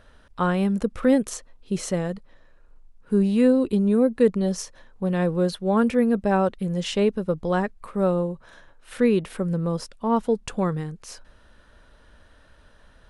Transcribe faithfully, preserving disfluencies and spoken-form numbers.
"I am the prince," he said, "who you, in your goodness, when I was wandering about in the shape of a black crow, freed from the most awful torments."